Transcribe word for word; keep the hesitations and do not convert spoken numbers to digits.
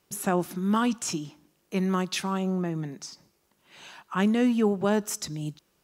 himself mighty in my trying moment. I know your words to me,